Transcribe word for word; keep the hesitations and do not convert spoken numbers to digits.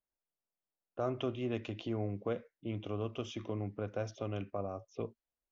Tanto dire che chiunque, introdottosi con un pretesto nel palazzo